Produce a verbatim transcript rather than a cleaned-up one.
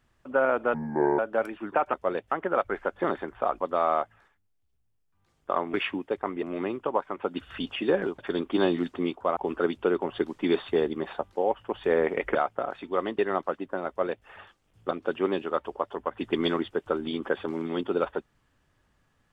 Da, da, da, dal risultato quale? Anche dalla prestazione, senz'altro. Da, da un cresciuto e cambia un momento abbastanza difficile. La Fiorentina negli ultimi quaranta con tre vittorie consecutive si è rimessa a posto, si è, è creata. Sicuramente era una partita nella quale Plantagioni ha giocato quattro partite in meno rispetto all'Inter. Siamo in un momento della stagione